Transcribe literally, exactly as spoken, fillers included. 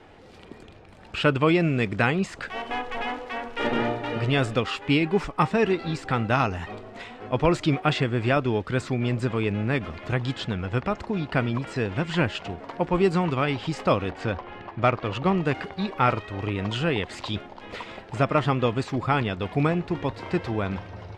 Przedwojenny Gdańsk, gniazdo szpiegów, afery i skandale. O polskim asie wywiadu okresu międzywojennego, tragicznym wypadku i kamienicy we Wrzeszczu opowiedzą dwaj historycy, Bartosz Gądek i Artur Jędrzejewski. Zapraszam do wysłuchania dokumentu pod tytułem